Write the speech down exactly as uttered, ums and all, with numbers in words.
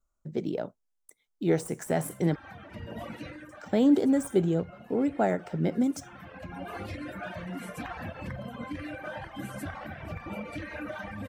video. Your success in a claimed in this video will require commitment